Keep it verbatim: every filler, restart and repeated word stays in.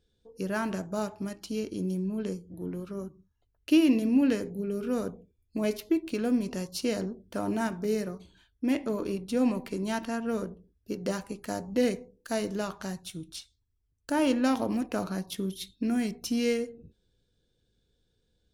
i roundabout ma tye i Nimule Gulu Road. Ki i Nimule Gulu Road, ngwec pi kilomita acel taona abiro me o i Jomo Kenyatta Road pi dakika adek ka ilok ka acuc. Ka iloko mutoka acuc no itye